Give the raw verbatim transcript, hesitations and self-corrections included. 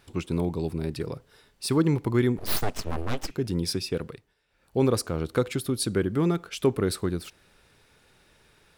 возбуждено уголовное дело. Сегодня мы поговорим с математиком Денисом Сербой. Он расскажет, как чувствует себя ребенок, что происходит в